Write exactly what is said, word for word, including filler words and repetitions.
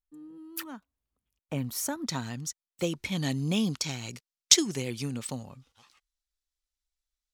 And sometimes they pin a name tag to their uniform.